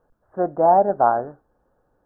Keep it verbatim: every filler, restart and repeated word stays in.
fördärvar